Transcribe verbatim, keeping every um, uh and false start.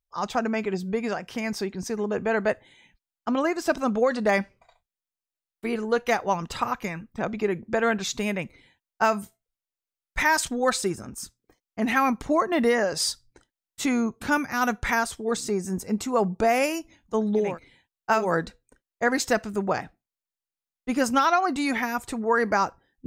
I'll try to make it as big as I can so you can see it a little bit better. But I'm going to leave this up on the board today for you to look at while I'm talking to help you get a better understanding of past war seasons and how important it is to come out of past war seasons and to obey the Lord, Lord every step of the way. Because not only do you have to worry about